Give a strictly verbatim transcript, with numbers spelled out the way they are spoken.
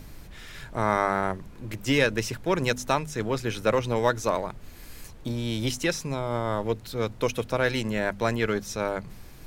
где до сих пор нет станции возле железнодорожного вокзала. И, естественно, вот то, что вторая линия планируется